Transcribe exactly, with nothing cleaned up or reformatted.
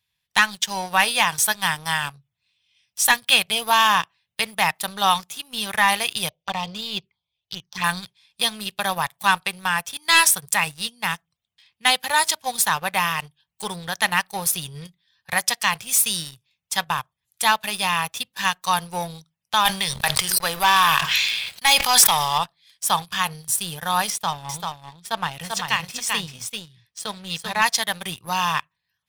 ตั้งโชว์ไว้อย่างสง่างามสังเกตได้ว่าเป็นแบบจำลองที่มีรายละเอียดประณีตอีกทั้งยังมีประวัติความเป็นมาที่น่าสนใจยิ่งนักในพระราชพงศาวดารกรุงรัตนโกสินทร์รัชกาลที่สี่ฉบับเจ้าพระยาทิพากรวงศ์ตอนหนึ่งบันทึกไว้ว่าในพ.ศ. สองพันสี่ร้อยสอง สมัยรัชกาลที่สี่ทรงมีพระราชดำริว่า